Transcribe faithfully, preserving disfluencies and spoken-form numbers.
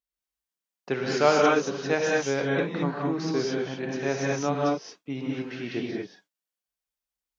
The results of the test were inconclusive and it has not been repeated.